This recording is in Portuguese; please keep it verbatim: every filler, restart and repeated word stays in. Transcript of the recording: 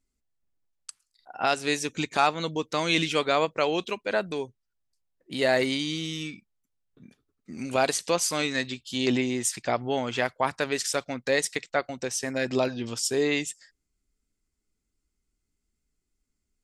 Às vezes eu clicava no botão e ele jogava para outro operador. E aí, em várias situações, né, de que eles ficavam, bom, já é a quarta vez que isso acontece, o que é que está acontecendo aí do lado de vocês?